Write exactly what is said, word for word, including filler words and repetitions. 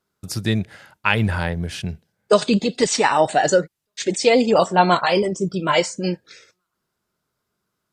zu den Einheimischen? Doch, die gibt es ja auch. Also speziell hier auf Lamma Island sind die meisten